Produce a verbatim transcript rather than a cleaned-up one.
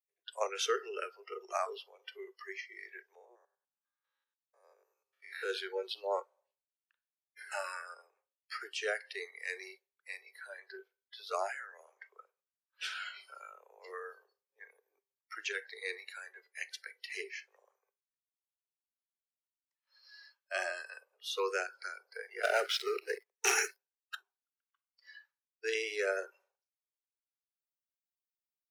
on a certain level, it allows one to appreciate it more. Um, because one's not uh, projecting any any kind of desire onto it, uh, or you know, projecting any kind of expectation on it. Uh, so that, that, that, yeah, absolutely. the uh,